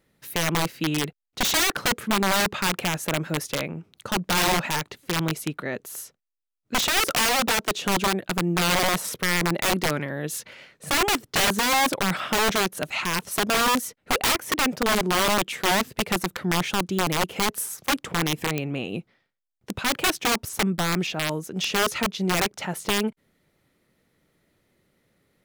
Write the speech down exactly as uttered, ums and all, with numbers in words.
Family Feed to share a clip from a newer podcast that I'm hosting called Biohacked Family Secrets. The show is all about the children of anonymous sperm and egg donors, some with dozens or hundreds of half-siblings who accidentally learn the truth because of commercial D N A kits like twenty-three and me. The podcast drops some bombshells and shows how genetic testing